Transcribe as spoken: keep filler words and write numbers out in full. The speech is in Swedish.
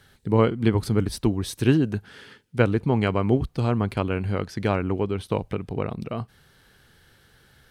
Det var, blev också en väldigt stor strid. Väldigt många var emot det här. Man kallar den hög cigarrlådor staplade på varandra.